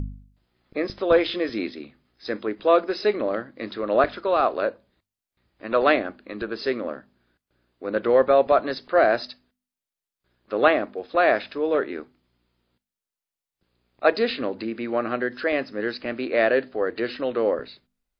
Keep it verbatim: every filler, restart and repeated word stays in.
Installation is easy. Simply plug the signaler into an electrical outlet and a lamp into the signaler. When the doorbell button is pressed, the lamp will flash to alert you. Additional D B one hundred transmitters can be added for additional doors.